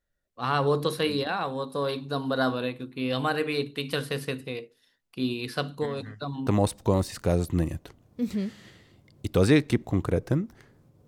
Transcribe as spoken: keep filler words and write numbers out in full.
हाँ वो तो सही है। हाँ वो तो एकदम बराबर है, क्योंकि हमारे भी एक टीचर्स ऐसे थे कि सबको एकदम। Da mal spokojno si skazati нет. И този екип конкретен